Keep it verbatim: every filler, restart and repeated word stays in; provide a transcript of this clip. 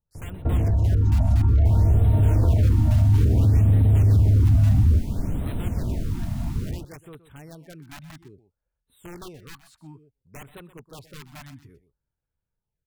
जस्तो छायांकन गरिएको सोने रक्सको दर्शनको प्रस्ताव गरिन्थ्यो।